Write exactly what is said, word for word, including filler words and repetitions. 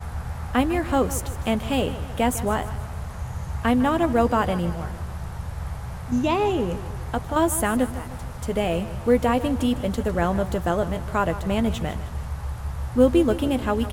I'm your host, and hey, guess what? I'm not a robot anymore. Yay! Applause sound effect. Today, we're diving deep into the realm of development product management. We'll be looking at how we